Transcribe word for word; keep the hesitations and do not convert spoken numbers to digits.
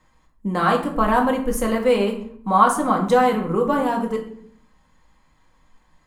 நாய்க்கு பராமரிப்பு செலவே மாசம் அஞ்சாயிரம் ரூபாய் ஆகுது.